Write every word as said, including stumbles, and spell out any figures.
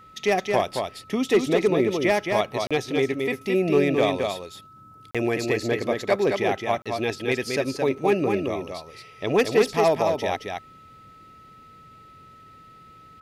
Jackpots. Tuesday's Mega Millions jackpot is an estimated fifteen million dollars. And Wednesday's Megabucks Double It jackpot is an estimated seven point one million dollars. And Wednesday's Powerball jackpot